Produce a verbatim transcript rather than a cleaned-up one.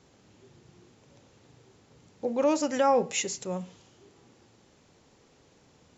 угроза для общества